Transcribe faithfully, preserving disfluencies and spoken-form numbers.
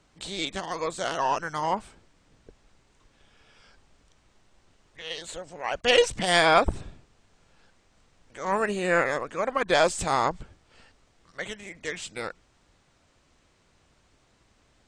key toggles that on and off. Okay, so for my base path, go over here, and I'm going to go to my desktop, make a new dictionary.